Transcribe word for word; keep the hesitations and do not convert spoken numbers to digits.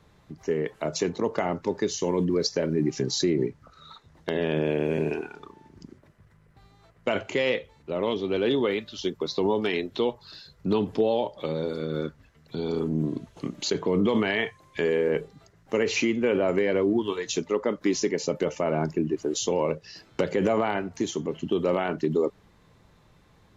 a centrocampo che sono due esterni difensivi, eh, perché la rosa della Juventus in questo momento non può eh, ehm, secondo me eh, prescindere da avere uno dei centrocampisti che sappia fare anche il difensore, perché davanti, soprattutto davanti dove